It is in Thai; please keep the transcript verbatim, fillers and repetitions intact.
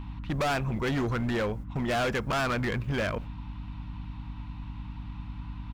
ที่บ้านผมก็อยู่คนเดียวผมย้ายออกจากบ้านมาเดือนที่แล้ว